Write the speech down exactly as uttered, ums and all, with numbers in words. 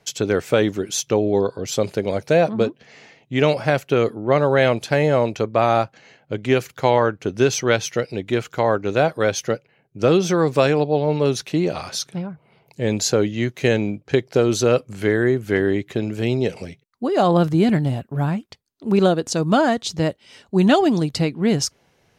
to their favorite store or something like that. Mm-hmm. But you don't have to run around town to buy a gift card to this restaurant and a gift card to that restaurant. Those are available on those kiosks. They are. And so you can pick those up very, very conveniently. We all love the internet, right? We love it so much that we knowingly take risks